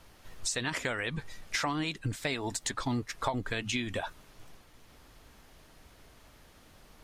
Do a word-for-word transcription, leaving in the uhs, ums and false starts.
Sennacherib tried and failed to con- conquer Judah.